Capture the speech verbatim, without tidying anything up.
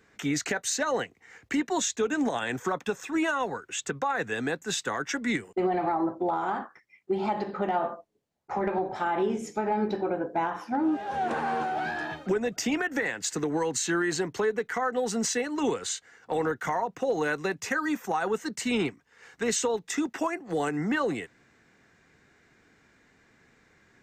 Keys kept selling. People stood in line for up to three hours to buy them at the Star Tribune. They went around the block. We had to put out portable potties for them to go to the bathroom. When the team advanced to the World Series and played the Cardinals in Saint Louis, owner Carl Pohlad let Terry fly with the team. They sold two point one million.